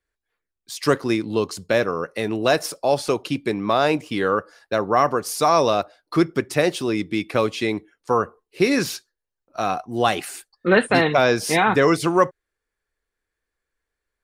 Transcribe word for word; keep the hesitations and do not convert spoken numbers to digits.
Strictly looks better. And let's also keep in mind here that Robert Saleh could potentially be coaching for his uh, life. Listen, because yeah. there was a report